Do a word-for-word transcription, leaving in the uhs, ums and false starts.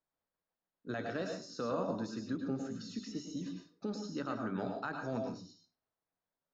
La Grèce sort de ces deux conflits successifs considérablement agrandie.